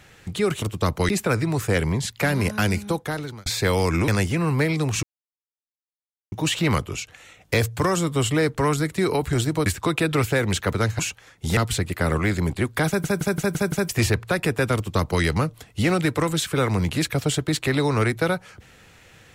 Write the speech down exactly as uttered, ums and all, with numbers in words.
Και ορχήστρα του το απόγευμα. Η Στραδήμου Θέρμης κάνει mm. ανοιχτό κάλεσμα σε όλους για να γίνουν μέλη του μουσικού σχήματος. Ευπρόσδεκτος, λέει, πρόσδεκτη οποιοδήποτε ιστικό κέντρο Θέρμης Καπετάν Γιάπησα και Καρολή Δημητρίου κάθε στις επτά και τέσσερα το απόγευμα γίνονται οι πρόβες φιλαρμονικής, καθώς επίσης και λίγο νωρίτερα